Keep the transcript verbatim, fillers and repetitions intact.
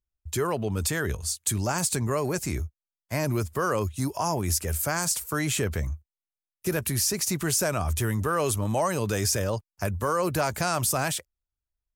Durable materials to last and grow with you. And with Burrow, you always get fast, free shipping. Get up to sixty percent off during Burrow's Memorial Day sale at burrow.com slash